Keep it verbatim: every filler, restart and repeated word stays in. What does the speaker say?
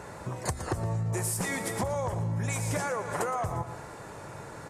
Det är slut på blickar och bra.